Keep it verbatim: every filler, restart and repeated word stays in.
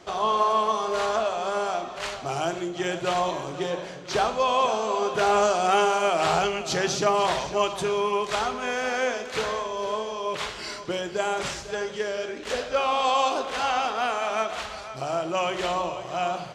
من گدای جوادم، چشامو تو غم تو به دست گریه دادم. حالا یا